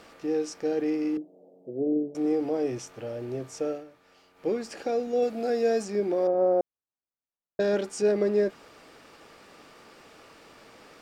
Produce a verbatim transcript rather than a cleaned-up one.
Те скорей, в жизни моей странница, пусть холодная зима, сердце мне